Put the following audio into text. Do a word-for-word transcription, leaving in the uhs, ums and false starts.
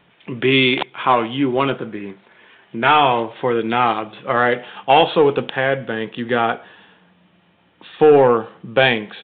be how you want it to be. Now for the knobs, all right. Also with the pad bank, you got four banks.